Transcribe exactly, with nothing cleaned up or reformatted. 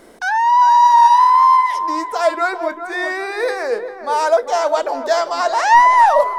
ดีใจด้วยบุญจีมาแล้วแกวันของแกมาแล้ว